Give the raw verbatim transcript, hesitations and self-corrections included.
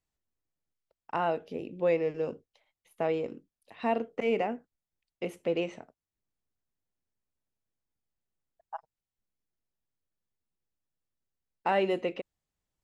Ah, ok, bueno, no, está bien. Jartera es pereza. Ay, no te queda.